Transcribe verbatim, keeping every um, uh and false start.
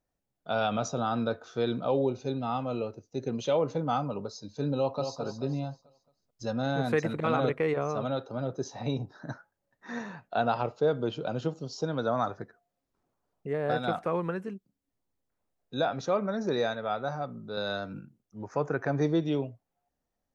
آه مثلا عندك فيلم، اول فيلم عمله لو تفتكر، مش اول فيلم عمله بس الفيلم اللي هو كسر الدنيا زمان صعيدي في سنة الجامعه الامريكيه، اه. ثمانية وتسعين. انا حرفيا بشو... انا شفته في السينما زمان على فكرة. يا فانا شفته اول ما نزل. لا مش اول ما نزل، يعني بعدها ب... بفترة كان في فيديو